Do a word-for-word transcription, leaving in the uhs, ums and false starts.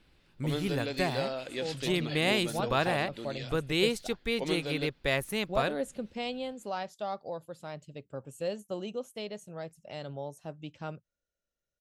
मिगी लगदा ऐ जे में इस ब'रै बदेस च भेजे गेदे पैसें पर Whether as companions, livestock, or for scientific purposes, the legal status and rights of animals have become